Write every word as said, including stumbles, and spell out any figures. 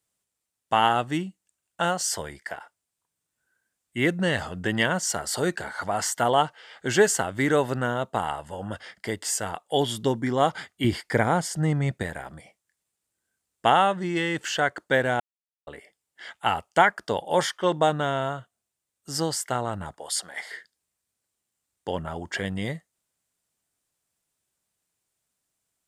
Pávy a sojka. Jedného dňa sa sojka chvastala, že sa vyrovná pávom, keď sa ozdobila ich krásnymi perami. Pávy jej však perá a takto ošklbaná zostala na posmech. Ponaučenie?